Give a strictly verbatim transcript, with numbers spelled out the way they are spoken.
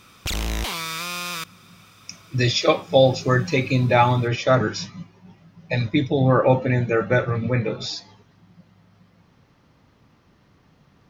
The shop vaults were taking down their shutters, and people were opening their bedroom windows.